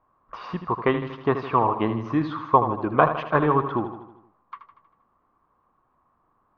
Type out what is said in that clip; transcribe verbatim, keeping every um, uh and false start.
Participe aux qualifications organisées sous forme de matchs aller-retour.